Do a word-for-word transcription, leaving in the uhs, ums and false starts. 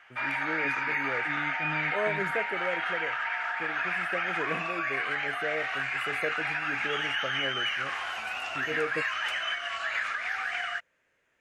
Y oh, me está acordar, claro. Pero entonces estamos hablando de en esta contestación de youtubers españoles, ¿no? Pero